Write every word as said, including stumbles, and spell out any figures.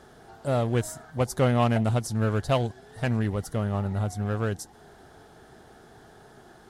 uh, with what's going on in the Hudson River. Tell Henry what's going on in the Hudson River. It's